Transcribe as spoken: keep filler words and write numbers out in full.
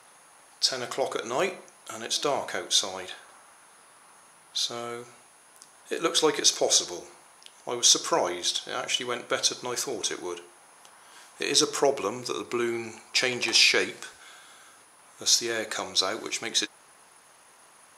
ten o'clock at night and it's dark outside. So it looks like it's possible. I was surprised. It actually went better than I thought it would. It is a problem that the balloon changes shape as the air comes out, which makes it